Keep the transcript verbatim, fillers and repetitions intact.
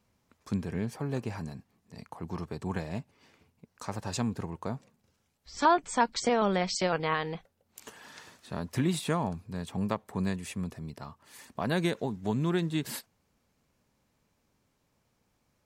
분들을 설레게 하는 네, 걸그룹의 노래. 가사 다시 한번 들어볼까요? 살짝세올레세오난. 자, 들리시죠? 네, 정답 보내주시면 됩니다. 만약에 어, 뭔 노래인지